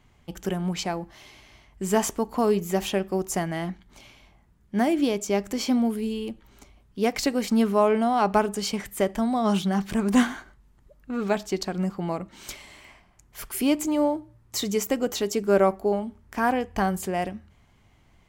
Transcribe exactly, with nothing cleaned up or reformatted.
które musiał zaspokoić za wszelką cenę. No i wiecie, jak to się mówi, jak czegoś nie wolno, a bardzo się chce, to można, prawda? Wybaczcie czarny humor. W kwietniu tysiąc dziewięćset trzydziestego trzeciego roku Karl Tanzler